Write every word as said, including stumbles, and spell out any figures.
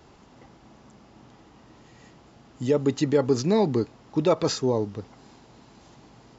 Я бы тебя бы знал бы, куда послал бы.